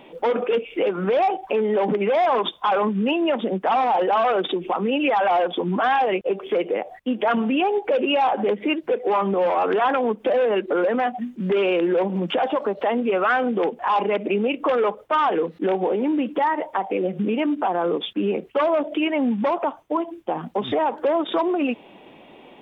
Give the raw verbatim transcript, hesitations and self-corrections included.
porque se ve en los videos a los niños sentados al lado de su familia, al lado de sus madres, etcétera. Y también quería decir que cuando hablaron ustedes del problema de los muchachos que están llevando a reprimir con los palos, los voy a invitar a que les miren para los pies. Todos tienen botas puestas, o sea, todos son militares.